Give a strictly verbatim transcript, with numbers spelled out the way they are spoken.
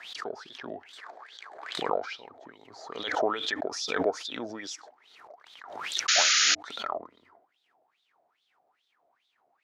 Electrolyticus egofivis